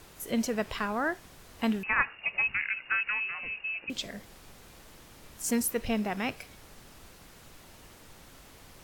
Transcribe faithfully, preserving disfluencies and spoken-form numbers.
into the power and future. Since the pandemic,